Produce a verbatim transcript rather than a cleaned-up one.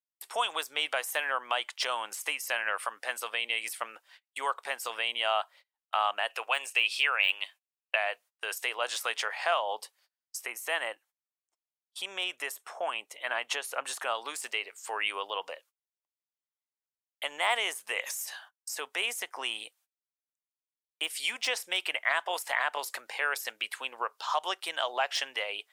The point was made by Senator Mike Jones, state senator from Pennsylvania. He's from York, Pennsylvania, um, at the Wednesday hearing that the state legislature held, state senate. He made this point, and I just, I'm just going to elucidate it for you a little bit. And that is this. So basically, if you just make an apples-to-apples comparison between Republican Election Day